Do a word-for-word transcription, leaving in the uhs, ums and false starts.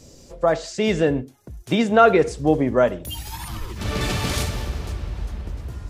fresh season, these nuggets will be ready.